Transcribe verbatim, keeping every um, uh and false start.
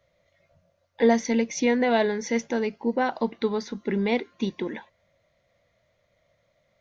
La selección de baloncesto de Cuba obtuvo su primer título.